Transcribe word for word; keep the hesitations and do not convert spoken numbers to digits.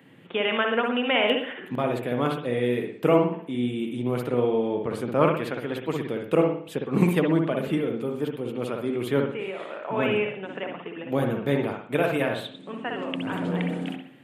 quieren mandarnos un email. Vale, es que además eh, Trump y, y nuestro presentador, que es Ángel Expósito, el Trump se pronuncia muy parecido, entonces pues nos hace ilusión. Sí, hoy bueno. no sería posible. Bueno, venga, gracias. Un saludo. Hasta luego.